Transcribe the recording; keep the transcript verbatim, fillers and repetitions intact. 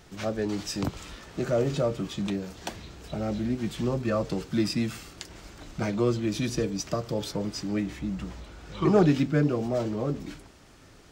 you have anything, you can reach out to Chidera. And I believe it will not be out of place if, by God's grace, you say we start up something where if you do. You know, they depend on man. No?